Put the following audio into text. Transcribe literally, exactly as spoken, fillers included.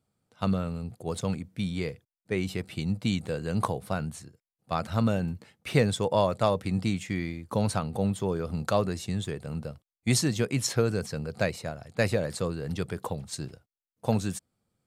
他们国中一毕业，被一些平地的人口贩子把他们骗说哦，到平地去工厂工作有很高的薪水等等，于是就一车的整个带下来，带下来之后人就被控制了，控制